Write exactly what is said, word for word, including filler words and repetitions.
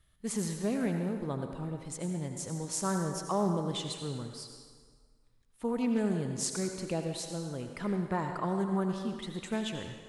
This is very noble on the part of His Eminence and will silence all malicious rumors. Forty millions scraped together slowly, coming back all in one heap to the treasury.